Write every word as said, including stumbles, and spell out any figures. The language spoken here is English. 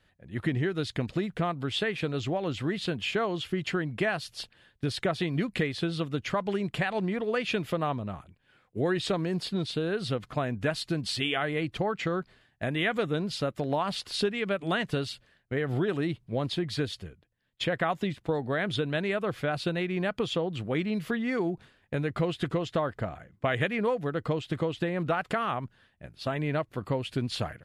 And you can hear this complete conversation as well as recent shows featuring guests discussing new cases of the troubling cattle mutilation phenomenon, worrisome instances of clandestine C I A torture, and the evidence that the lost city of Atlantis may have really once existed. Check out these programs and many other fascinating episodes waiting for you in the Coast to Coast archive by heading over to coast to coast a m dot com and signing up for Coast Insider.